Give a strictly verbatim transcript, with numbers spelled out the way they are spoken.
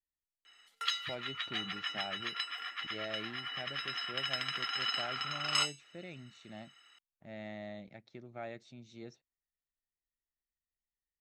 pode tudo, sabe? E aí cada pessoa vai interpretar de uma maneira diferente, né? É, aquilo vai atingir as